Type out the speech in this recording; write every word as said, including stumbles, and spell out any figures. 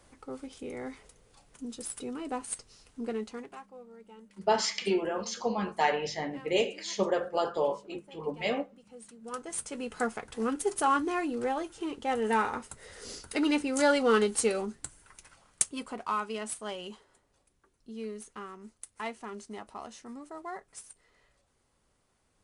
back over here and just do my best. I'm going to turn it back over again. Va escriure uns comentaris en grec sobre Plató i Ptolomeu. Because you want this to be perfect. Once it's on there, you really can't get it off. I mean, if you really wanted to, you could obviously use, um, I found nail polish remover works.